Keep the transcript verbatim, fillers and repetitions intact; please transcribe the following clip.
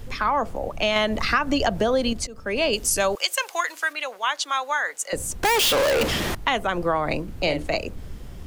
powerful and have the ability to create. So it's important for me to watch my words, especially as I'm growing in faith.